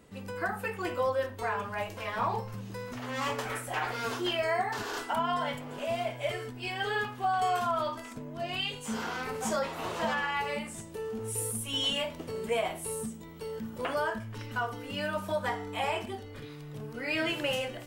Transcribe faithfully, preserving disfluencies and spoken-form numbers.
It's perfectly golden brown right now. This out here. Oh, and it is beautiful. Just wait until you guys see this. Look how beautiful that egg really made